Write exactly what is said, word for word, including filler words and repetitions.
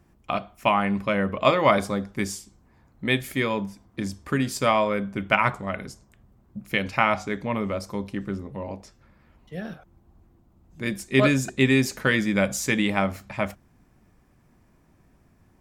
a fine player. But otherwise, like, this midfield is pretty solid. The back line is fantastic. One of the best goalkeepers in the world. Yeah. It's it but, is it is crazy that City have have